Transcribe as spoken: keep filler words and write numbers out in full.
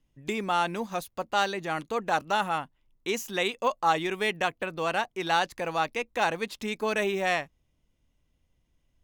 D ਮਾਂ ਨੂੰ ਹਸਪਤਾਲ ਲਿਜਾਣ ਤੋਂ ਡਰਦਾ ਹਾਂ, ਇਸ ਲਈ ਉਹ ਆਯੁਰਵੇਦ ਡਾਕਟਰ ਦੁਆਰਾ ਇਲਾਜ ਕਰਵਾ ਕੇ ਘਰ ਵਿੱਚ ਠੀਕ ਹੋ ਰਹੀ ਹੈ।